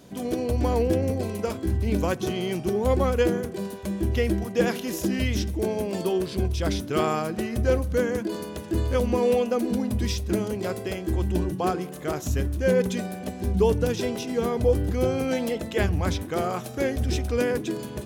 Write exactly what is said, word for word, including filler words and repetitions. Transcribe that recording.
Uma onda invadindo a maré, quem puder que se esconda ou junte as tralhas e dê no pé. É uma onda muito estranha, tem coturno, bala e cacetete. Toda gente ama o canha e quer mascar feito chiclete.